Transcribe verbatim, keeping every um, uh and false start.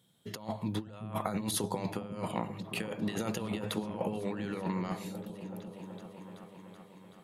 temps, Boulard annonce aux campeurs que des interrogatoires auront lieu le lendemain.